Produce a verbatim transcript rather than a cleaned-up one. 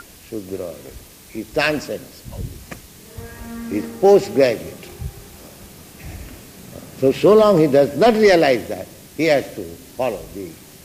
Shudra. It's nonsense. He's postgraduate. So, so long he does not realize that, he has to follow the